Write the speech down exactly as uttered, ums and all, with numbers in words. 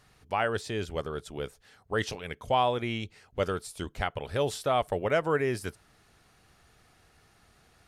viruses, whether it's with racial inequality, whether it's through Capitol Hill stuff or whatever it is that